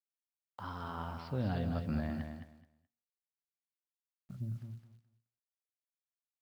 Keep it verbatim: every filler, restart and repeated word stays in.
ああ、そういうのありますね。うん